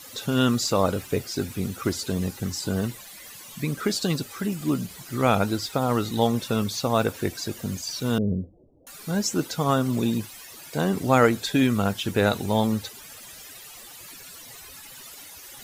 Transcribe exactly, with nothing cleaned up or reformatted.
term side effects of vincristine are concerned, vincristine's a pretty good drug as far as long-term side effects are concerned. Most of the time we don't worry too much about long-term